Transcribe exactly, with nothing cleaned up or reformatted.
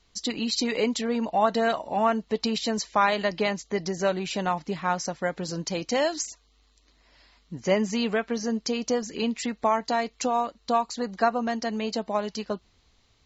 to issue interim order on petitions filed against the dissolution of the House of Representatives. Gen Z representatives in tripartite talks with government and major political